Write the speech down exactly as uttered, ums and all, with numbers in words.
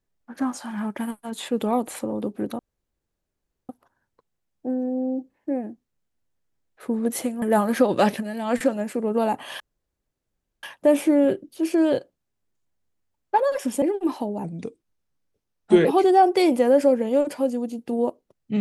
我这样算来，我加拿大去了多少次了，我都不知道。嗯嗯，数不清了，两个手吧，可能两个手能数得过来。但是就是加拿大首先这么好玩的，嗯，然对，后再加上电影节的时候人又超级无敌多。